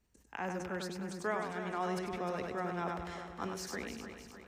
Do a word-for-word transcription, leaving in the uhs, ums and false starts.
as a person who's growing. I mean, all these people are like growing up on the screen.